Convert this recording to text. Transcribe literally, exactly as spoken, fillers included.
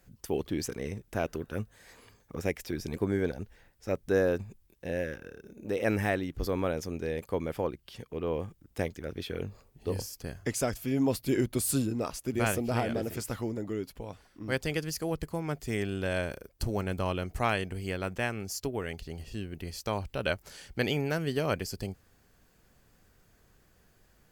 tvåtusen i tätorten och sextusen i kommunen. Så att eh, det är en helg på sommaren som det kommer folk, och då tänkte vi att vi kör då. Just det. Exakt, för vi måste ju ut och synas. Det är det Verkligen. Som det här manifestationen går ut på. Mm. Och jag tänker att vi ska återkomma till eh, Tornedalen Pride och hela den storyn kring hur det startade. Men innan vi gör det så tänkte